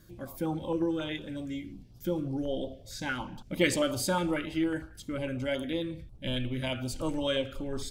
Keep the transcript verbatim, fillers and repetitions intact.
our film overlay, and then the film roll sound. Okay, so I have the sound right here. Let's go ahead and drag it in. And we have this overlay, of course,